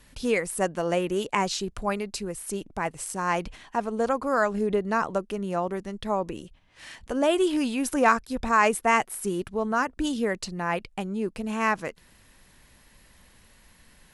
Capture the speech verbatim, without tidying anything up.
"Here," said the lady, as she pointed to a seat by the side of a little girl who did not look any older than Toby. "The lady who usually occupies that seat will not be here tonight, and you can have it."